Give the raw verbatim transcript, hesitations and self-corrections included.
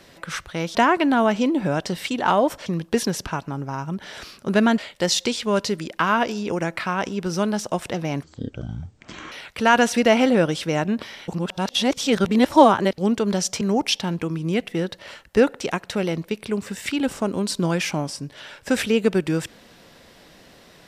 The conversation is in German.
Gespräch da genauer hinhörte, fiel auf, mit Businesspartnern waren. Und wenn man das Stichworte wie A I oder K I besonders oft erwähnt. Klar, dass wir da hellhörig werden. Rund um das Thema Notstand dominiert wird, birgt die aktuelle Entwicklung für viele von uns neue Chancen. Für Pflegebedürftige.